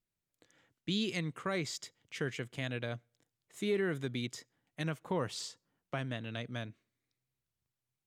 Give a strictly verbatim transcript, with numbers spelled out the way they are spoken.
Be in Christ, Church of Canada, Theatre of the Beat, and of course, by Mennonite Men.